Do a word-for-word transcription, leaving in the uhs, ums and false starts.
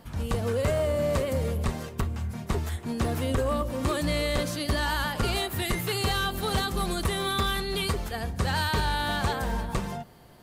yawe ndabiro kumoneshira ififi yafura kumutima wanditata